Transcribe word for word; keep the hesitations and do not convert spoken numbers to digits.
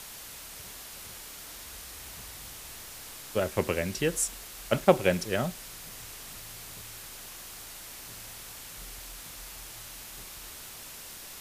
So, er verbrennt jetzt. Wann verbrennt er?